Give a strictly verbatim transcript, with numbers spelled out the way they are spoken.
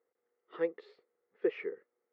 Heinz Fischer.